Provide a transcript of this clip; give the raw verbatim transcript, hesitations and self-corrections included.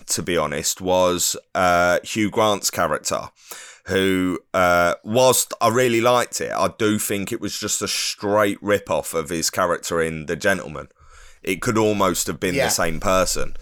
to be honest, was uh, Hugh Grant's character, who, uh, whilst I really liked it, I do think it was just a straight rip-off of his character in The Gentleman. It could almost have been yeah. the same person.